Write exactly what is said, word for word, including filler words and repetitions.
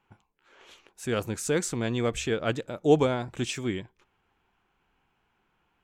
связанных с сексом, и они вообще оба ключевые.